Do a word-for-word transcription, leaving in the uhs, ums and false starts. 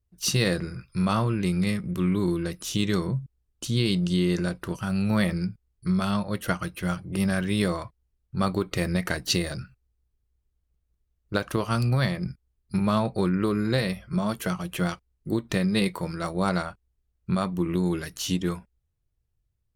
acel ma olinge blue lacido tye i dyer latuk angwen ma ocwak ocwak gin aryo ma gutene kacel. Latuk angwen ma olule ma ocwak ocwak gutene i kom lawala ma blue lacido.